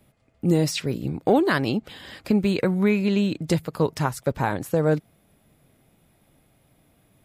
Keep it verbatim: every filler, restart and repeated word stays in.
Nursery or nanny can be a really difficult task for parents. There are